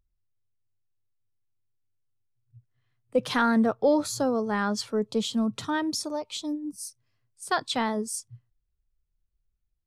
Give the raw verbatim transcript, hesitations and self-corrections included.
The calendar also allows for additional time selections, such as